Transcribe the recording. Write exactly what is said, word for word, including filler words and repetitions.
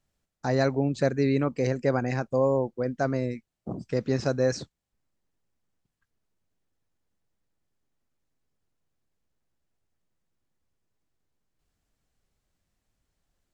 ¿Hay algún ser divino que es el que maneja todo? Cuéntame, ¿qué piensas de eso?